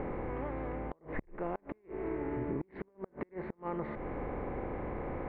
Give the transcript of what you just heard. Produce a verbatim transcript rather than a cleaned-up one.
और फिर कहा कि विश्व में तेरे समान